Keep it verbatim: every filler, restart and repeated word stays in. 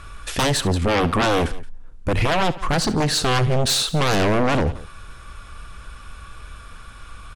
face was very grave, but Harry presently saw him smile a little.